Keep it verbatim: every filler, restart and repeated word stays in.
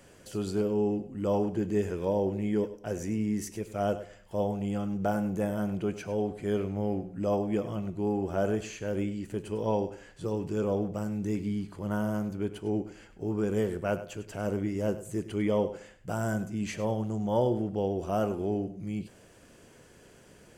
سوز اولاد دهقانی و عزیز که فرخانیان بنده اند و چاکر مولای آن گوهر شریف تو آزاده را بندگی کنند به تو او به رغبت چو تربیت ز تو یا بند ایشان و ما و با هر قومی